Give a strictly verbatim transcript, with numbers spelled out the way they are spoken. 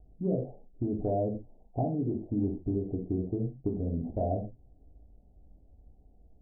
Yes, he replied. I knew that she was fierce or fiercer, the Dane spy.